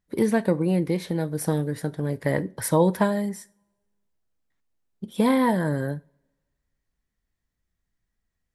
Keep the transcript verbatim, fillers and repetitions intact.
It's like a rendition of a song or something like that. Soul Ties? Yeah.